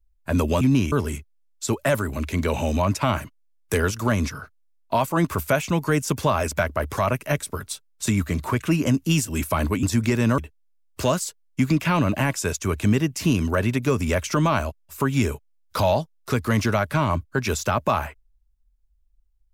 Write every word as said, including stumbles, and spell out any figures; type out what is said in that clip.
and the one you need early so everyone can go home on time. There's Grainger, offering professional-grade supplies backed by product experts so you can quickly and easily find what you need to get in early. Plus, you can count on access to a committed team ready to go the extra mile for you. Call, click Grainger dot com, or just stop by.